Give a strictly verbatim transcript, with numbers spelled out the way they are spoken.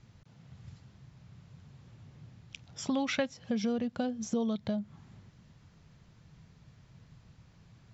слушать жорика золото